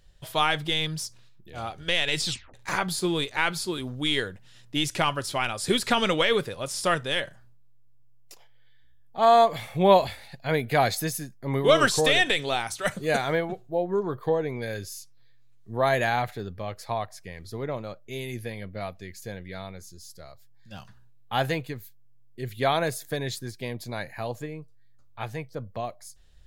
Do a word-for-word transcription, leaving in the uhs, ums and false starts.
five games. Yeah. Uh, man, it's just absolutely, absolutely weird. These conference finals. Who's coming away with it? Let's start there. Uh, well, I mean, gosh, this is, I mean, whoever's standing last, right? Yeah. I mean, well, we're recording this right after the Bucks Hawks game, so we don't know anything about the extent of Giannis's stuff. No. I think if, if Giannis finished this game tonight healthy, I think the Bucks